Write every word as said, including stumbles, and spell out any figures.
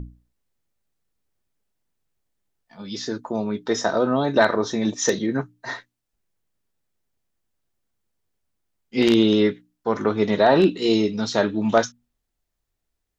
Uy, eso es como muy pesado, ¿no? El arroz en el desayuno. Eh, por lo general, eh, no sé, algún bas-